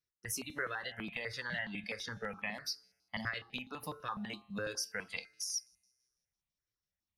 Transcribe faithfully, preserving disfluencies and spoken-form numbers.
The city provided recreational and educational programs and hired people for public works projects.